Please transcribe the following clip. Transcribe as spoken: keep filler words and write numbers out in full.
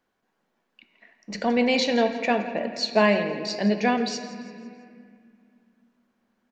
The combination of trumpets, violins, and the drums